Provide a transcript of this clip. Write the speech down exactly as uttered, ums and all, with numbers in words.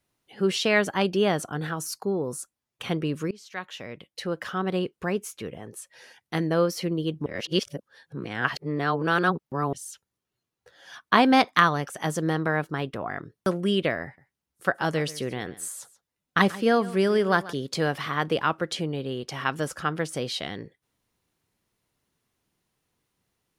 who shares ideas on how schools can be restructured to accommodate bright students and those who need more. No, no, no. I met Alex as a member of my dorm, the leader for other students. I feel really lucky to have had the opportunity to have this conversation